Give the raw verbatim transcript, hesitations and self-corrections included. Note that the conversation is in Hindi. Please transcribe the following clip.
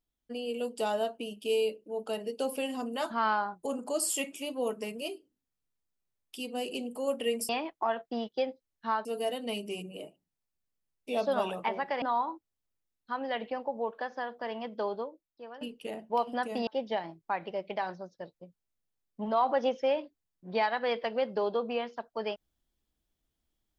नहीं, ये लोग ज्यादा पी के वो कर दे तो फिर हम ना हाँ उनको स्ट्रिक्टली बोल देंगे कि भाई इनको ड्रिंक्स है और पी के। हाँ वगैरह नहीं देनी है क्लब सुनो वालों को। ऐसा करें नौ, हम लड़कियों को वोडका सर्व करेंगे दो दो केवल। ठीक है वो अपना ठीक है। पी के जाएं पार्टी करके डांस वांस करके। नौ बजे से ग्यारह बजे तक वे दो दो बियर सबको देंगे।